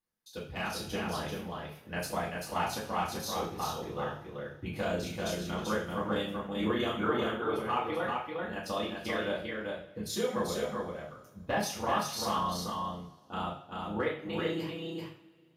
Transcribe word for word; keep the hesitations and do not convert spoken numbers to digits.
Just a passage in life, in life, and that's why that's classic rock is so popular. popular because because you remember it from when from when you were younger, you were younger, it was popular, popular, and that's all you care to hear to consume or whatever. Best rock song, song, uh, uh, Britney.